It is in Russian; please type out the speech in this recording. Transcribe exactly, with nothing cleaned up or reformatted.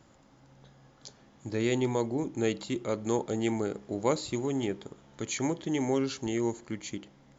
да я не могу найти одно аниме у вас его нету почему ты не можешь мне его включить